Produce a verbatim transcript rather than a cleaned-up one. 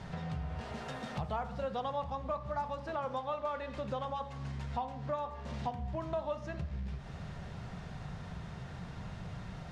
আৰু তাৰ পিছতে জনমত সংগ্ৰহ কৰা হৈছিল আৰু মঙলবাৰৰ দিনটোত জনমত সংগ্ৰহ সম্পূৰ্ণ হৈছিল